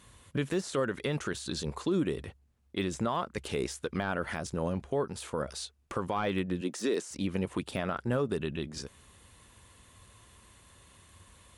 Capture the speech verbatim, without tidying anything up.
But if this sort of interest is included, it is not the case that matter has no importance for us, provided it exists even if we cannot know that it exists.